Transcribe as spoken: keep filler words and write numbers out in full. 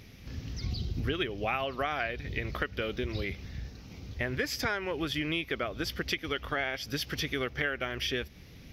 Really a wild ride in crypto, didn't we? And this time what was unique about this particular crash, this particular paradigm shift,